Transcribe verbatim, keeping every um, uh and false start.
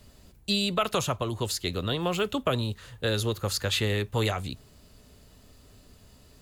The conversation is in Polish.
i Bartosza Paluchowskiego. No i może tu pani Złotkowska się pojawi.